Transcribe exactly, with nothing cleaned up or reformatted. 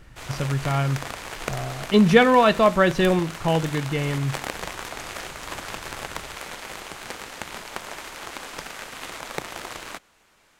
every time. Uh, in general, I thought Bryce Salem called a good game.